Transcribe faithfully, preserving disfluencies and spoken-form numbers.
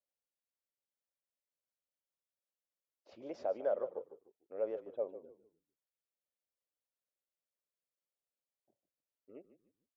Chile Sabina Rojo. No lo había escuchado nunca. ¿Mm?